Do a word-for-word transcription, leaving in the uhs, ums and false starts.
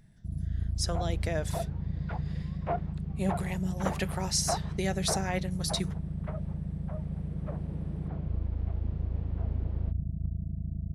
So like if, you know, Grandma lived across the other side and was too